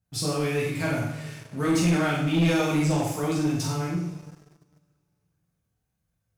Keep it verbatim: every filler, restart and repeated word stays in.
So that way they can kind of rotate around Neo and he's all frozen in time.